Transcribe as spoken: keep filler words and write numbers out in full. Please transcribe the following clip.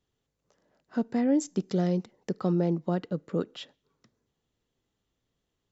her parents declined to comment what approach